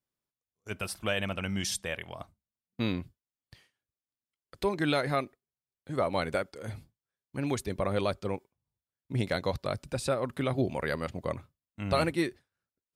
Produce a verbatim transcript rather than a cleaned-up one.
että tästä tulee enemmän tämmöinen mysteeri vaan. Mm. Tuo on kyllä ihan hyvä mainita, että mä en muistiinpanoihin laittanut mihinkään kohtaan, että tässä on kyllä huumoria myös mukana. Mm. Tai ainakin